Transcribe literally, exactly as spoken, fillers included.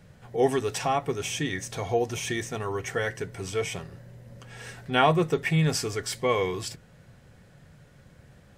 over the top of the sheath to hold the sheath in a retracted position. Now that the penis is exposed,